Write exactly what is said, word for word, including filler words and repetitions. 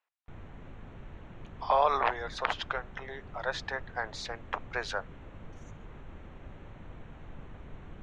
All were subsequently arrested and sent to prison.